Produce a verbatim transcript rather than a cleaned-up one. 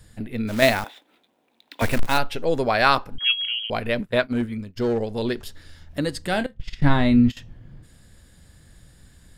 and in the mouth, I can arch it all the way up and way down without moving the jaw or the lips. And it's going to change